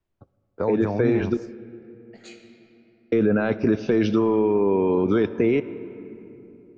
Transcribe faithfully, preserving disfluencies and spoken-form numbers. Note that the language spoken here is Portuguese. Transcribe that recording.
É o Ele John fez do Williams. ele, né? Que ele fez do, do E T.